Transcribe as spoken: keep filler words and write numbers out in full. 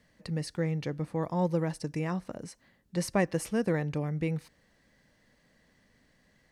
to Miss Granger before all the rest of the Alphas, despite the Slytherin dorm being